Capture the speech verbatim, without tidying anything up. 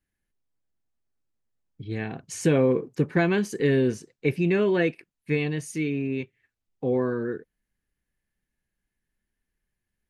Yeah. So the premise is if you know like fantasy or